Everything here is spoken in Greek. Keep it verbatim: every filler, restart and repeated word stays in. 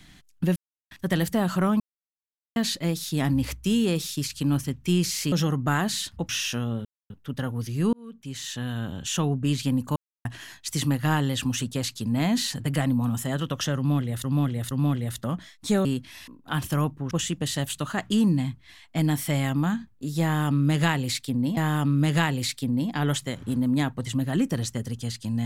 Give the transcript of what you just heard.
Βέβαια, τα τελευταία χρόνια έχει ανοιχτεί, έχει σκηνοθετήσει ο Ζορμπάς, όπως του τραγουδιού, της showbiz γενικότερα στις μεγάλες μουσικές σκηνές. Δεν κάνει μόνο θέατρο, το ξέρουμε όλοι αυτό, όλοι αυτό, όλοι αυτό. Και οι ανθρώπους, όπως είπες εύστοχα, είναι ένα θέαμα για μεγάλη σκηνή, για μεγάλη σκηνή. Άλλωστε είναι μια από τις μεγαλύτερες θεατρικές σκηνές